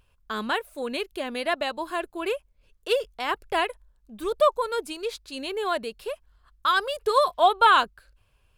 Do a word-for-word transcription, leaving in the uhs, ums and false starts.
আমার ফোনের ক্যামেরা ব্যবহার করে এই অ্যাপটার দ্রুত কোনও জিনিস চিনে নেওয়া দেখে আমি তো অবাক!